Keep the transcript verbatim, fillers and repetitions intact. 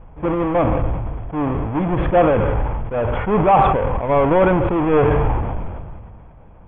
Simeon monk, who rediscovered the true gospel of our Lord and Savior